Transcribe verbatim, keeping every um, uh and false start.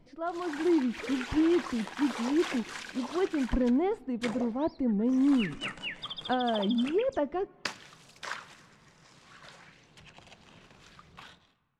Йшла можливість купити ці квіти і потім принести і подарувати мені. А є така